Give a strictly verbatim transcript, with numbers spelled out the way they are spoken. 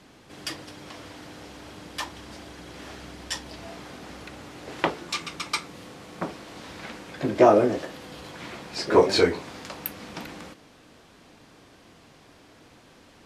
It's going to go, isn't it? It's got to.